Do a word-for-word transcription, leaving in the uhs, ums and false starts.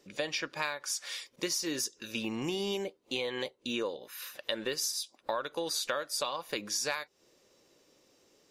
adventure packs. This is the Neen in Eolf, and this article starts off exact